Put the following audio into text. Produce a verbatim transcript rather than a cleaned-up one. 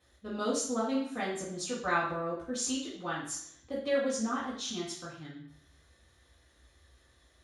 The most loving friends of Mister Browborough perceived at once that there was not a chance for him.